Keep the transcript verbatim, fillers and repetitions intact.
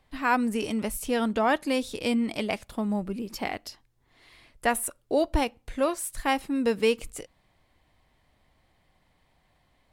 haben, sie investieren deutlich in Elektromobilität. Das OPEC-Plus-Treffen bewegt